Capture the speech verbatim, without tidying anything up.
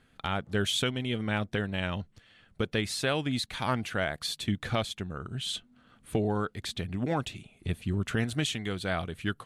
I, there's so many of them out there now, but they sell these contracts to customers for extended warranty. If your transmission goes out, if your